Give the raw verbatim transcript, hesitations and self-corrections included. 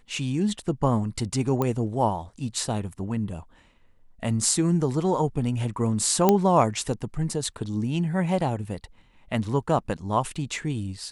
She used the bone to dig away the wall each side of the window, and soon the little opening had grown so large that the princess could lean her head out of it and look up at lofty trees